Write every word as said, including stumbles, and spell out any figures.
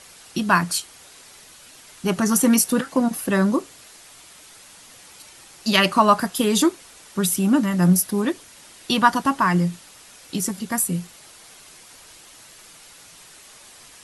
e bate. Depois você mistura com o frango e aí coloca queijo por cima, né, da mistura e batata palha. Isso é fricassê.